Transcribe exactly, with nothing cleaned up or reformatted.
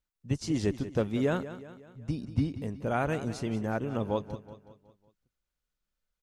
Decise tuttavia di di entrare in seminario una volta